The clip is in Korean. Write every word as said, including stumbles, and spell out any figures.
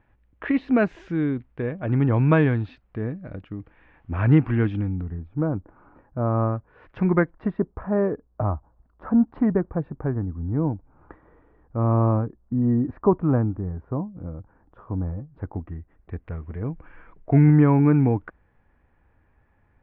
크리스마스 때 아니면 연말연시 때 아주 많이 불려지는 노래지만 어, 천구백칠십팔, 아, 천칠백팔십팔 년이군요. 어, 이 스코틀랜드에서 어, 처음에 작곡이 됐다고 그래요. 공명은 뭐